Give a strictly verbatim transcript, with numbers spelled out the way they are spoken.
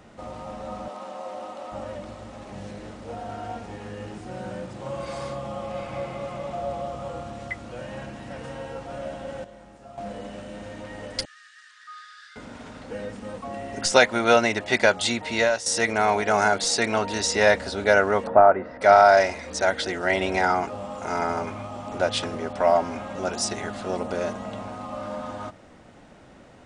Looks like we will need to pick up G P S signal. We don't have signal just yet because we got a real cloudy sky. It's actually raining out. Um, that shouldn't be a problem. Let it sit here for a little bit.